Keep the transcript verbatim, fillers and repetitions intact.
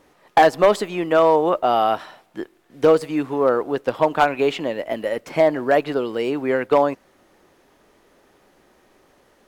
As most of you know, uh, th those of you who are with the home congregation and, and attend regularly, we are going